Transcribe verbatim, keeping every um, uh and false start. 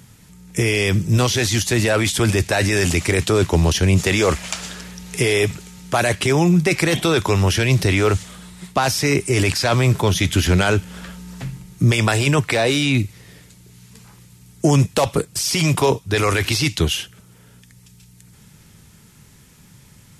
Eh, no sé si usted ya ha visto el detalle del decreto de conmoción interior. Eh, para que un decreto de conmoción interior pase el examen constitucional, me imagino que hay un top cinco de los requisitos.